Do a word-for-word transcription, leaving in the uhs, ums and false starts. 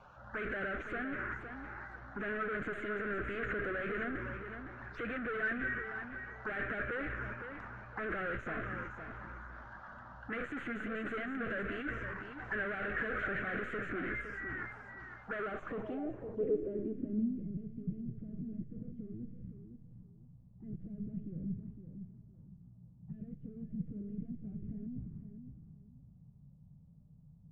Radar option. Download instructions and repeat for the regular. Second the one, white pepper, and garlic salt. Mix the seasonings in with our beef and allow to cook for five to six minutes. While that's cooking, we will start defuming and reseeding chopping next to the chilies and crab here. Add our chilies into a medium saucepan.